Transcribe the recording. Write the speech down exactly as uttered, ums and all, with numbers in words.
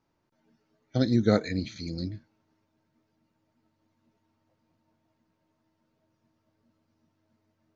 Haven't you got any feeling?